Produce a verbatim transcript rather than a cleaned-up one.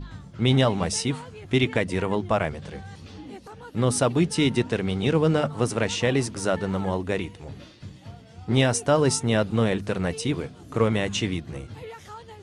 Менял массив, перекодировал параметры. Но события детерминированно возвращались к заданному алгоритму. Не осталось ни одной альтернативы, кроме очевидной.